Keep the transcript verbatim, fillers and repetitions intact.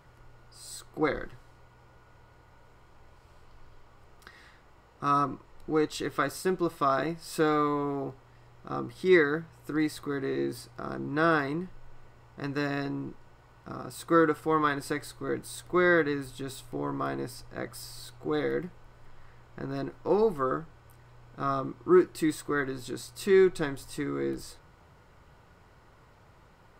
squared. Um, which if I simplify, so um, here three squared is uh, nine, and then uh, square root of four minus x squared squared is just four minus x squared, and then over um, root two squared is just two times two is